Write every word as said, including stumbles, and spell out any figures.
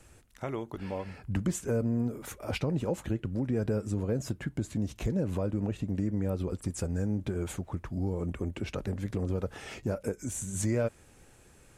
Hallo, guten Morgen. Du bist ähm, erstaunlich aufgeregt, obwohl du ja der souveränste Typ bist, den ich kenne, weil du im richtigen Leben ja so als Dezernent äh, für Kultur und, und Stadtentwicklung und so weiter ja äh, sehr